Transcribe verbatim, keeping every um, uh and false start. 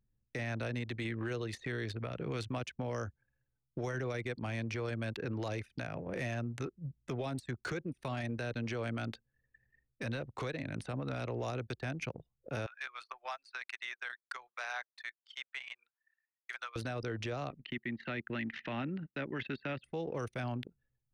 and I need to be really serious about it. It was much more, where do I get my enjoyment in life now? And the, the ones who couldn't find that enjoyment ended up quitting, and some of them had a lot of potential. Uh, it was the ones that could either go back to keeping, even though it was now their job, keeping cycling fun, that were successful, or found